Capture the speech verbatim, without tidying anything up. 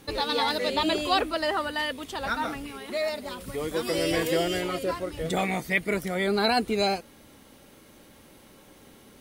Estaban lavando, pues dame el cuerpo, le dejo la bucha a la Carmen. De verdad. Yo oigo que me mencionen, no sé por qué. Yo no sé, pero se oye una gran cantidad.